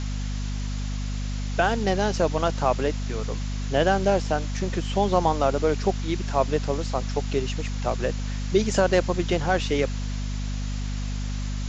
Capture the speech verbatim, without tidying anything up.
Ben nedense buna tablet diyorum. Neden dersen, çünkü son zamanlarda böyle çok iyi bir tablet alırsan, çok gelişmiş bir tablet, bilgisayarda yapabileceğin her şeyi yap